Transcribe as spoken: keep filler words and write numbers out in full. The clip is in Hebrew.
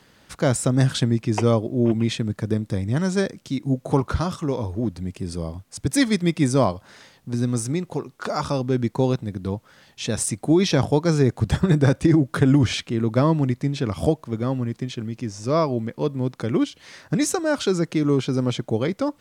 דווקא שמח שמיקי זוהר הוא מי שמקדם את העניין הזה, כי הוא כל כך לא אהוד, מיקי זוהר. ספציפית מיקי זוהר. וזה מזמין כל כך הרבה ביקורת נגדו, שהסיכוי שהחוק הזה יקודם לדעתי הוא קלוש. כאילו גם המוניטין של החוק וגם המוניטין של מיקי זוהר הוא מאוד מאוד קלוש. אני שמח שזה כאילו, שזה מה שקורה איתו.